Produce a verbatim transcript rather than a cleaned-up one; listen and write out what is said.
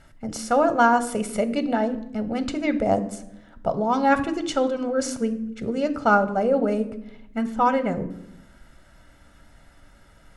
And so at last they said good night and went to their beds, but long after the children were asleep, Julia Cloud lay awake and thought it out.